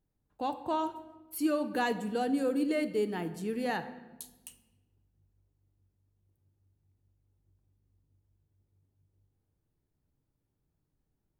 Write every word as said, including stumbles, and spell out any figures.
kọ́kọ́ tí ó ga jùlọ ní orílẹ̀-èdè Nàìjíríà.